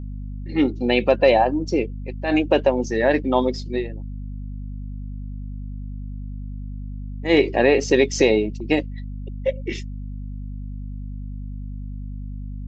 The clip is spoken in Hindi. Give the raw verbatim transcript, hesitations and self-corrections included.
नहीं पता यार, मुझे इतना नहीं पता मुझे यार, इकोनॉमिक्स में है ना। ए, अरे सिविक्स से है ये, ठीक है।